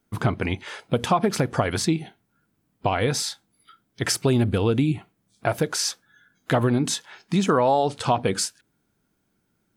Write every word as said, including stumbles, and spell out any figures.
company. But topics like privacy, bias, explainability, ethics, governance, these are all topics